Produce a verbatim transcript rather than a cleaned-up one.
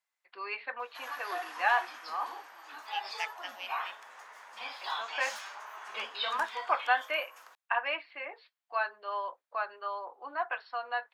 Tuviste mucha inseguridad, ¿no? Exactamente. Entonces, lo más importante, a veces, cuando, cuando una persona